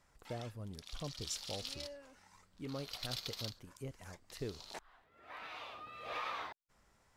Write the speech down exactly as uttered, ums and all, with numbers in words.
valve on your pump is faulty. You might have to empty it out too.